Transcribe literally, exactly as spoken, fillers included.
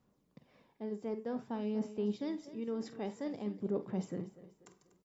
Alexandra Fire Stations Eunos Crescent and Buroh Crescent